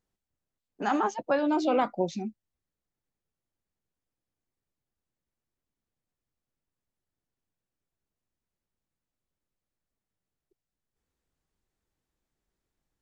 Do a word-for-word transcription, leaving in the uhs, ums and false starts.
Nada más se puede una sola cosa.